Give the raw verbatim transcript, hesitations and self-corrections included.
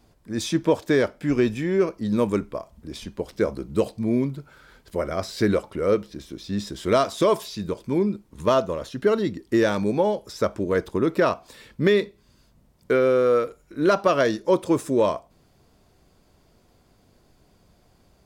Les supporters purs et durs, ils n'en veulent pas. Les supporters de Dortmund, voilà, c'est leur club, c'est ceci, c'est cela, sauf si Dortmund va dans la Super League. Et à un moment, ça pourrait être le cas. Mais euh, là, pareil, autrefois,